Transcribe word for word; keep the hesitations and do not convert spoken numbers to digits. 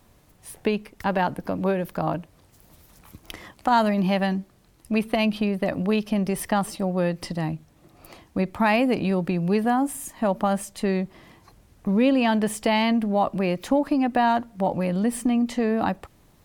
speak about the Word of God. Father in heaven, we thank you that we can discuss your Word today. We pray that you'll be with us, help us to really understand what we're talking about, what we're listening to. I